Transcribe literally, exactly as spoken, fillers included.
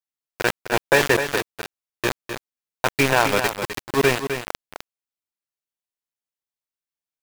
ripete abbinava le figure